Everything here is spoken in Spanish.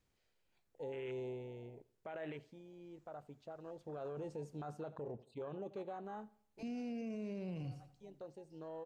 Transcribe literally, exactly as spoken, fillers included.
Eh, para elegir, para fichar nuevos jugadores, es más la corrupción lo que gana Mm, aquí, entonces no,